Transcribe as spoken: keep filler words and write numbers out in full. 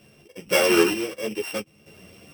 diarrhea and different